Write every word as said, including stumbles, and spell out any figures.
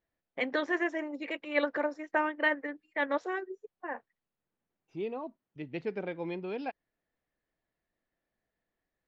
Entonces eso significa que ya los carros sí estaban grandes. Mira, no sabía. Sí, ¿no? De, de hecho, te recomiendo verla.